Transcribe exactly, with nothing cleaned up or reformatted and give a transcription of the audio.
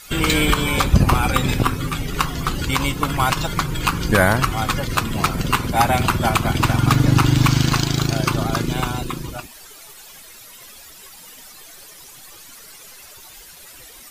Ini kemarin ini tuh macet, ya. Macet semua. Sekarang udah nggak ada macet. Uh, soalnya liburan.